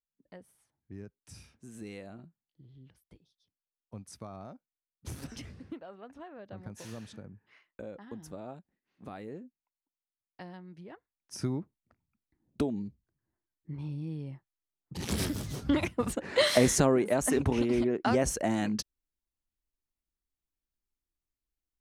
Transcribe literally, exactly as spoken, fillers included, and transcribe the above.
Es wird sehr lustig. Und zwar das waren zwei Wörter. Man kann es zusammenschreiben. Äh, ah. Und zwar, weil ähm, wir zu dumm. Nee. Ey, sorry, erste Impro-Regel. Okay. Yes and.